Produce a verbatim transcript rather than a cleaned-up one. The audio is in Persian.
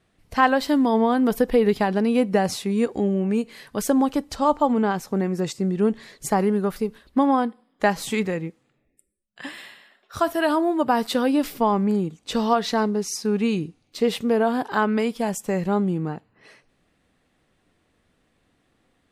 تلاش مامان واسه پیدا کردن یه دستشویی عمومی واسه ما که تا پامونو از خونه میذاشتیم بیرون، سریع میگفتیم مامان دستشویی داریم. خاطره همون با بچه های فامیل، چهارشنبه سوری، چشم به راه عمه‌ای که از تهران میومد.